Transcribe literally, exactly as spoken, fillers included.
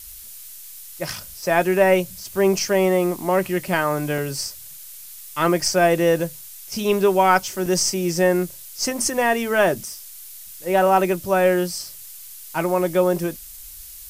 Saturday, spring training, mark your calendars. I'm excited. Team to watch for this season, Cincinnati Reds. They got a lot of good players. I don't want to go into it